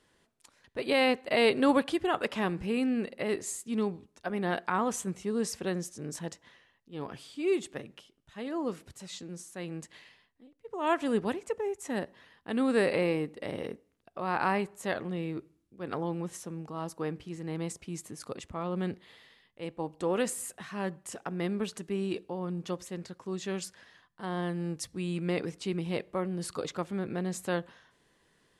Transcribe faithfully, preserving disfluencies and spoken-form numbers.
But yeah, uh, no, we're keeping up the campaign. It's, you know, I mean, uh, Alison Thewlis, for instance, had, you know, a huge big pile of petitions signed. People are really worried about it. I know that uh, uh, well, I certainly went along with some Glasgow M Ps and M S Ps to the Scottish Parliament. Uh, Bob Doris had a members' debate on job centre closures, and we met with Jamie Hepburn, the Scottish Government Minister,